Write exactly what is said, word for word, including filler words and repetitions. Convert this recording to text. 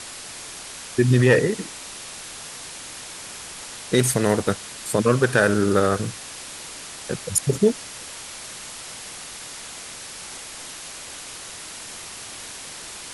تبني بيها ايه؟ ايه السونار ده؟ السونار بتاع ال- السفن؟